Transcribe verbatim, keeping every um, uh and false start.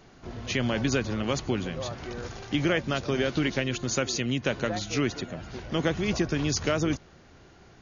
чем мы обязательно воспользуемся. Играть на клавиатуре, конечно, совсем не так, как с джойстиком, но, как видите, это не сказывает